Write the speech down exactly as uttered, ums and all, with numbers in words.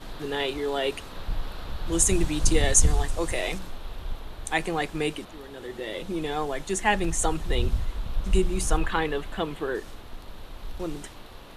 the night, you're like listening to B T S, and you're like, okay, I can like make it through another day, you know, like just having something to give you some kind of comfort when